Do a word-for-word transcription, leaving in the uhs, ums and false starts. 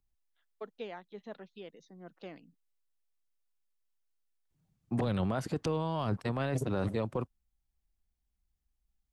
¿Por qué? ¿A qué se refiere, señor Kevin? Bueno, más que todo al tema de la instalación por